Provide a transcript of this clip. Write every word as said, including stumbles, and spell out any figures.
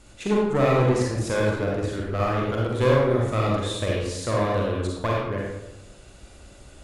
She looked rather disconcerted at this reply, and observing her father's face, saw that it was quite real.